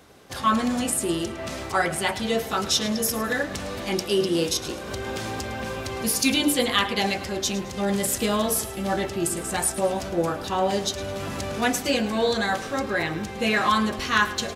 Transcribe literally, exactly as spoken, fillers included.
Commonly see are executive function disorder and A D H D. The students in academic coaching learn the skills in order to be successful for college. Once they enroll in our program, they are on the path to